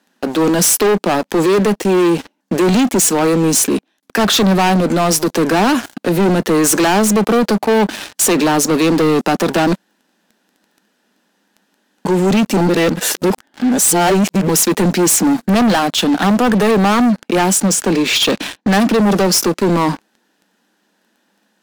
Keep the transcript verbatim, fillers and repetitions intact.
do nastopa povedati, deliti svoje misli. Kakšen je vajen odnos do tega? Vi imate iz glasbo prav tako, saj glasba vem, da je pater dan. Govoriti mreb, saj v Svetem pismu, ne mlačen, ampak da imam jasno stališče. Najprej morda vstopimo